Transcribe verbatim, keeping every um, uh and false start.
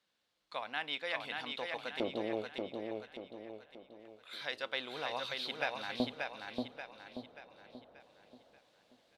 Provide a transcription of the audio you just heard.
ก่อนหน้านี้ก็ยังเห็นทำตัวปกติใครจะไปรู้หรอว่าเขาคิดแบบนั้นคิดแบบนั้นคิดแบบนั้นคิดแบบนั้น